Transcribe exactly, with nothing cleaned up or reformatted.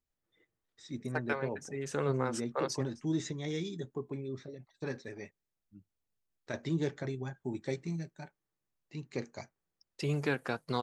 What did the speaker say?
Sí, tienen de todo, Exactamente, po. sí, son los Y más ahí tú, con- conocidos. tú diseñáis ahí y después puedes usar la impresora tres D. Está Tinkercad igual, ubicáis Tinkercad, Tinkercad. Tinkercad, no,